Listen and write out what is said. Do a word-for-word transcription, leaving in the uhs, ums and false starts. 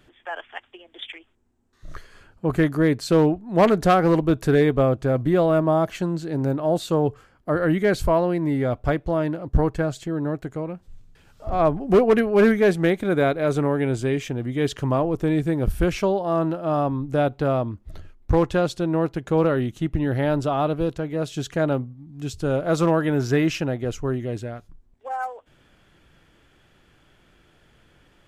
that affect the industry. Okay, great. So want to talk a little bit today about uh, B L M auctions, and then also, are, are you guys following the uh, pipeline protest here in North Dakota? Uh, what, what, do, what are you guys making of that as an organization? Have you guys come out with anything official on um, that um, protest in North Dakota? Are you keeping your hands out of it, I guess? Just kind of, just uh, as an organization, I guess, where are you guys at? Well,